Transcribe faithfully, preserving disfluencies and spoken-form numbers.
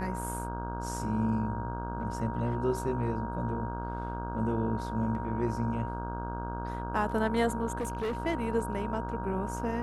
Sim, eu sempre lembro de você mesmo, quando eu, quando eu ouço uma MPBzinha. Ah, tá nas minhas músicas preferidas, Ney Matogrosso é